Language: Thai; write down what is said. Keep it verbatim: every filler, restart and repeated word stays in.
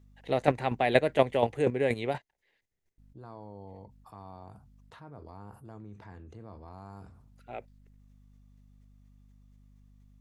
เราทำทำไปแล้วก็จองจองเพิ่มไปด้วยอย่างนี้ปะเราเอ่อถ้าแบบว่าเรามีแผนที่แบบว่าครับ